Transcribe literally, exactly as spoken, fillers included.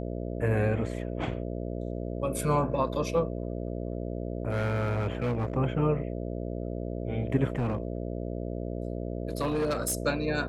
آه روسيا. ألفين وأربعتاشر. آه ألفين وأربعتاشر. اديني اختيارات. إيطاليا، أسبانيا،